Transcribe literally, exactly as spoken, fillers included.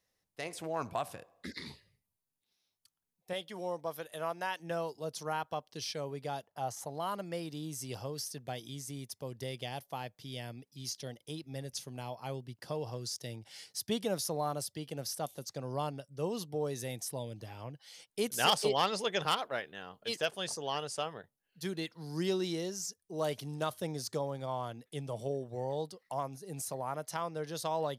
Thanks, Warren Buffett. Thank you, Warren Buffett. And on that note, let's wrap up the show. We got uh, Solana Made Easy, hosted by Easy Eats Bodega at five p m Eastern. Eight minutes from now, I will be co-hosting. Speaking of Solana, speaking of stuff that's going to run, those boys ain't slowing down. It's now Solana's it, looking hot right now. It's it, definitely Solana summer. Dude, it really is like nothing is going on in the whole world on in Solana Town. They're just all like